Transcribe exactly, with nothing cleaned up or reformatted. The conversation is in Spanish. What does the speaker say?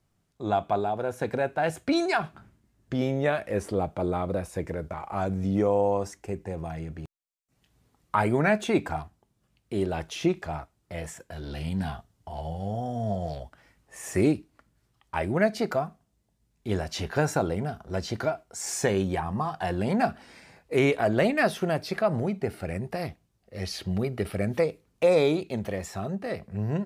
La palabra secreta es piña. Piña es la palabra secreta. Adiós, que te vaya bien. Hay una chica y la chica es Elena. Oh, sí. Hay una chica y la chica es Elena. La chica se llama Elena. Y Elena es una chica muy diferente. Es muy diferente e interesante. Uh-huh.